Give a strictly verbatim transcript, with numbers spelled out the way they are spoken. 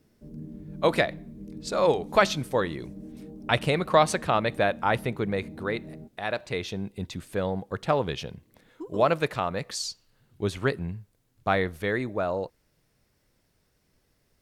Okay, so question for you. I came across a comic that I think would make a great adaptation into film or television. Ooh. One of the comics was written by a very well